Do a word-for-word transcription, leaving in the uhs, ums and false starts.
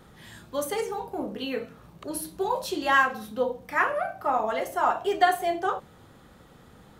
Vocês vão cobrir os pontilhados do caracol, olha só, e da centopeia.